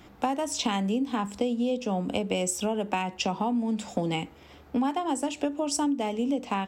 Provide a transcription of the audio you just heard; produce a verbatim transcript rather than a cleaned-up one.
بعد از چندین هفته یه جمعه به اصرار بچه ها موند خونه. اومدم ازش بپرسم دلیل تغییر